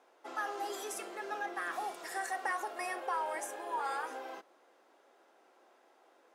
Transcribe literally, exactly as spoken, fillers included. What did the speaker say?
Pang naiisip ng mga tao. Nakakatakot na yung powers mo, ah.